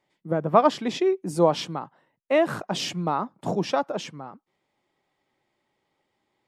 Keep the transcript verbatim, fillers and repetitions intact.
והדבר השלישי זו אשמה. איך אשמה, תחושת אשמה,